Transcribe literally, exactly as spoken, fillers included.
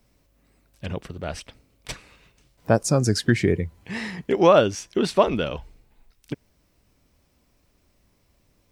and hope for the best. That sounds excruciating. It was. It was fun, though.